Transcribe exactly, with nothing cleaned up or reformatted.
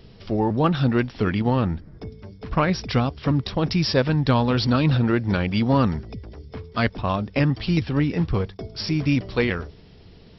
for one hundred thirty-one dollars. Price drop from twenty-seven thousand nine hundred ninety-one dollars. iPod M P three input, C D player.